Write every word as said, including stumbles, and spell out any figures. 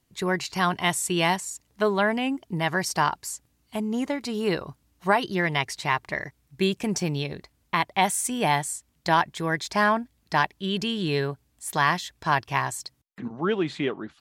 Georgetown S C S, the learning never stops. And neither do you. Write your next chapter. Be continued at scs.georgetown.edu slash podcast. You can really see it reflect